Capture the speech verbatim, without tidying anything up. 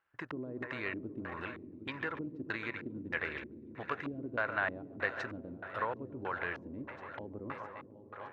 ആയിരത്തി തൊള്ളായിരത്തി എഴുപത്തി മൂന്നിൽ ഇന്റർവെൽ ചിത്രീകരിക്കുന്നതിനിടയിൽ മുപ്പത്തിയാറുകാരനായ ഡച്ച് നടൻ റോബർട്ട് വോൾട്ടേഴ്സിനെ ഓബറോൺ